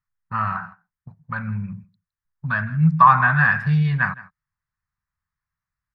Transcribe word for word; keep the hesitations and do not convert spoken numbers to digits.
อ่ามันเหมือนตอนนั้นอ่ะที่หนัง